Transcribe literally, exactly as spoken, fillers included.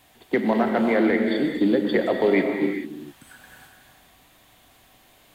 και μονάχα μία λέξη, τη λέξη απορρίπτει.